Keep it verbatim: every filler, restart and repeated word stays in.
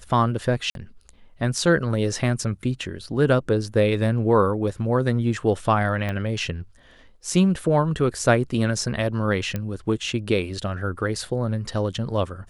fond affection, and certainly his handsome features, lit up as they then were with more than usual fire and animation, seemed formed to excite the innocent admiration with which she gazed on her graceful and intelligent lover,